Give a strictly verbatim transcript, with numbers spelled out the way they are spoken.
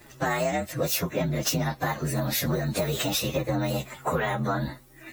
Rájelent, hogy sok ember csinál párhuzamosan olyan tevékenységet, amelyek korábban